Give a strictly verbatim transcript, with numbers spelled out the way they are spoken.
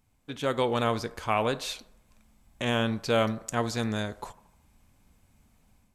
to juggle when I was at college, and um, I was in the